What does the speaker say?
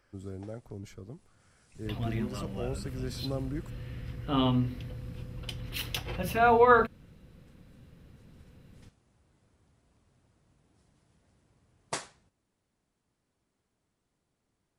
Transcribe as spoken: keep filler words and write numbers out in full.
üzerinden konuşalım. Ee, birincisi on sekiz yaşından büyük. Um, that's how it works.